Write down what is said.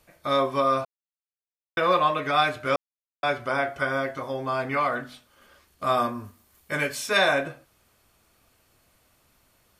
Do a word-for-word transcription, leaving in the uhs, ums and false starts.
of, uh, you know, and on the guy's belt, the guy's backpack, the whole nine yards. Um, and it said,